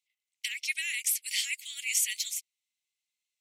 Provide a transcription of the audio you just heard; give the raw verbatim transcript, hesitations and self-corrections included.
Pack your bags with high-quality essentials.